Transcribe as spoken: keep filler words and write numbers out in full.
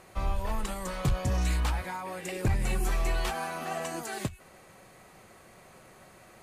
On the road, I got what they waiting for.